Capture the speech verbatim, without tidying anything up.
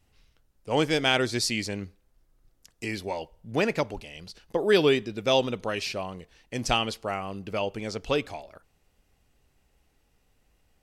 The only thing that matters this season is, well, win a couple games, but really the development of Bryce Young and Thomas Brown developing as a play caller.